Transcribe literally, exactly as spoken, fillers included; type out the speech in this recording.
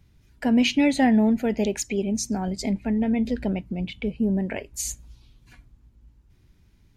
Commissioners are known for their experience, knowledge, and fundamental commitment to human rights.